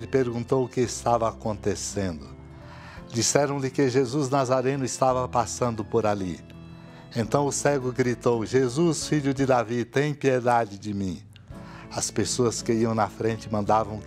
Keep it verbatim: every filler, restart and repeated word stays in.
Ele perguntou o que estava acontecendo. Disseram-lhe que Jesus Nazareno estava passando por ali. Então o cego gritou: Jesus, filho de Davi, tem piedade de mim. As pessoas que iam na frente mandavam